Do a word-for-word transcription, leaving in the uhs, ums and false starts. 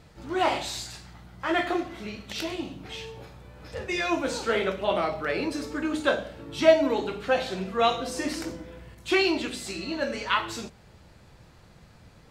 Rest and a complete change. The overstrain upon our brains has produced a general depression throughout the system. Change of scene and the absence